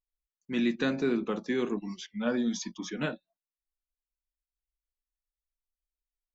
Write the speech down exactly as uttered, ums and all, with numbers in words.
Militante del Partido Revolucionario Institucional.